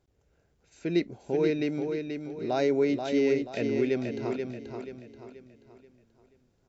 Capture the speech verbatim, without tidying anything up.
Philip Hoelim, Lai Weijie, and William Tan.